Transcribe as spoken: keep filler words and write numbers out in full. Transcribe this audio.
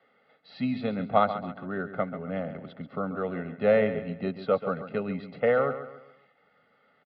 season and possibly career come to an end. It was confirmed earlier today that he did suffer an Achilles tear